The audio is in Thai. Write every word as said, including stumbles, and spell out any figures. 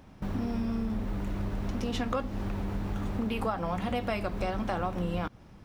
อืมจริงๆฉันก็ดีกว่าเนาะถ้าได้ไปกับแกตั้งแต่รอบนี้อ่ะ